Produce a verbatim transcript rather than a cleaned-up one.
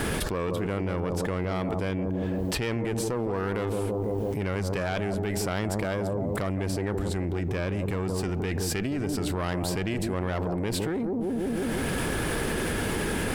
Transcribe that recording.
explodes. We don't know what's going on. But then Tim gets the word of, you know, his dad, who's a big science guy, has gone missing or presumably dead. He goes to the big city. This is Rhyme City to unravel the mystery.